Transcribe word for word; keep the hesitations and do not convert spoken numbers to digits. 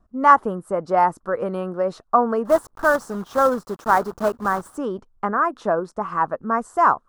"Nothing," said Jasper in English, "only this person chose to try to take my seat, and I chose to have it myself."